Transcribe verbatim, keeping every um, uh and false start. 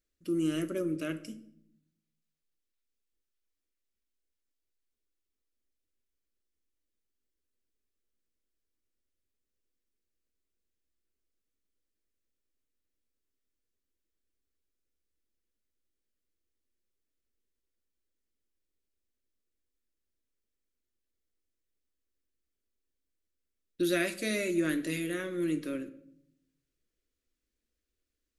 oportunidad de preguntarte. Tú sabes que yo antes era monitor.